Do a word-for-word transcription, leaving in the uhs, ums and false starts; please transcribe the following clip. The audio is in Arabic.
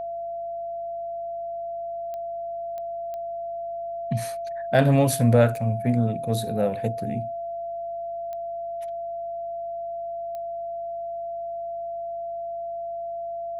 أنهي موسم بقى كان فيه الجزء ده والحتة دي؟